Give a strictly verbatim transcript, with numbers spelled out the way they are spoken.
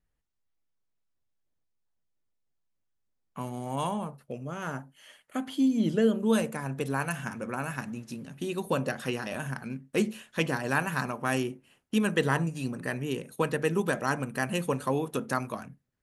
อ๋อผมว่าถ้าพี่เริ่มด้วยการเป็นร้านอาหารแบบร้านอาหารจริงๆอ่ะพี่ก็ควรจะขยายอาหารเอ้ยขยายร้านอาหารออกไปที่มันเป็นร้านจริงๆเหมือนกันพี่ควรจะเป็นรูปแบบร้านเหมือนกันให้คนเขาจดจำก่อน